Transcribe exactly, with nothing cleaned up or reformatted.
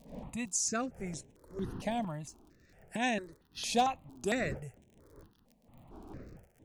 did selfies with cameras and shot dead